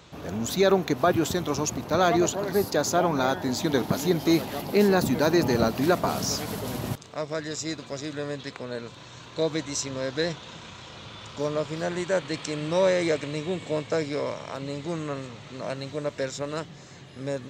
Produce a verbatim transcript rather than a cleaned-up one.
Denunciaron que varios centros hospitalarios rechazaron la atención del paciente en las ciudades del Alto y La Paz. Ha fallecido posiblemente con el COVID diecinueve, con la finalidad de que no haya ningún contagio a, ningún, a ninguna persona. Me,